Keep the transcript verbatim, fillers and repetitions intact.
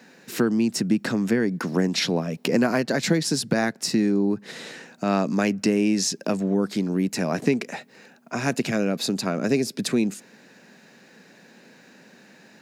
for me to become very Grinch-like. And I, I trace this back to uh, my days of working retail. I think I had to count it up sometime. I think it's between